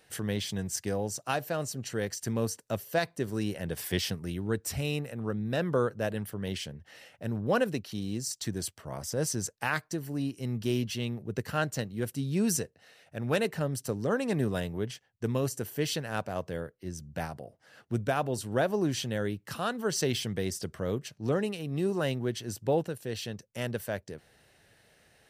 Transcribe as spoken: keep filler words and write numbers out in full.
information and skills, I've found some tricks to most effectively and efficiently retain and remember that information. And one of the keys to this process is actively engaging with the content. You have to use it. And when it comes to learning a new language, the most efficient app out there is Babbel. With Babbel's revolutionary conversation-based approach, learning a new language is both efficient and effective.